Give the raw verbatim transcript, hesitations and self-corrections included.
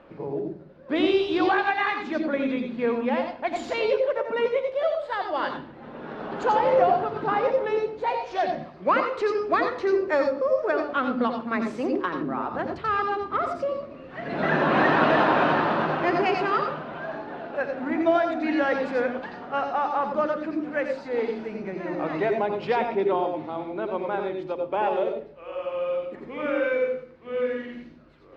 Go. B, you haven't had your bleeding cue yet. And C, you're going to bleeding kill someone. Tie it off and pay a bleeding attention. One, two, one, two, oh, who will unblock my sink? I'm rather tired of asking. Okay, Tom? Uh, remind me later. Uh, uh, I've got a compressed air thing again. I'll get my jacket on. I'll never manage the ballad. Uh, Cliff, please.